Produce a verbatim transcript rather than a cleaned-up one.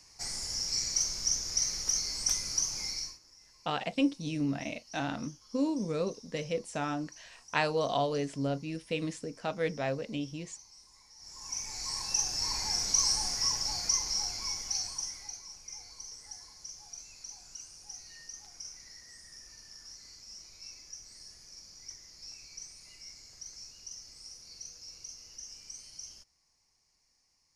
Uh, I think you might. Um, who wrote the hit song "I Will Always Love You," famously covered by Whitney Houston?